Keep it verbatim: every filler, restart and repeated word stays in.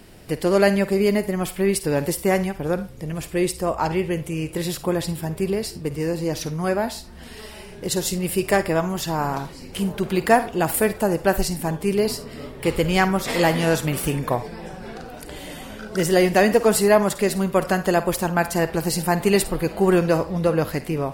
De todo el año que viene tenemos previsto, durante este año, perdón, tenemos previsto abrir veintitrés escuelas infantiles, veintidós de ellas son nuevas. Eso significa que vamos a quintuplicar la oferta de plazas infantiles que teníamos el año dos mil cinco. Desde el Ayuntamiento consideramos que es muy importante la puesta en marcha de plazas infantiles porque cubre un, do, un doble objetivo.